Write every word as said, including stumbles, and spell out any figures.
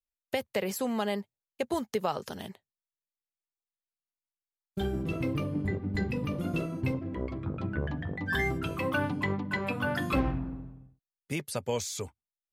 Petteri Summanen ja Puntti Valtonen. Pipsapossu,